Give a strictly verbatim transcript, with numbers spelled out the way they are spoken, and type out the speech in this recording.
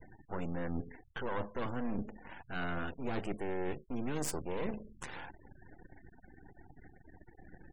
보이는 그 어떠한 어, 이야기들 이면 속에